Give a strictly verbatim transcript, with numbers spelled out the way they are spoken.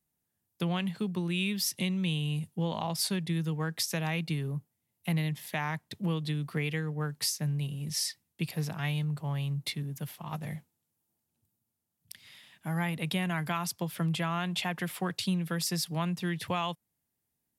The one who believes in me will also do the works that I do, and in fact will do greater works than these, because I am going to the Father. All right, again, our gospel from John chapter fourteen, verses one through twelve.